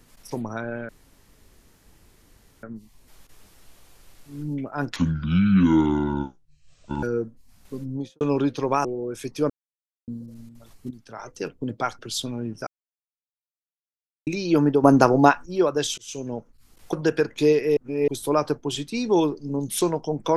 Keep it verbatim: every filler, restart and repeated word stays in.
insomma, è, è, mm, anche lì eh, mi sono ritrovato effettivamente in alcuni tratti, alcune parti personalità. Lì io mi domandavo, ma io adesso sono concorde perché questo lato è positivo, non sono concorde